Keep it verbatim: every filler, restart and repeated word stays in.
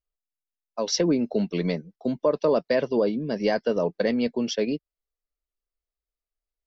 El seu incompliment comporta la pèrdua immediata del premi aconseguit.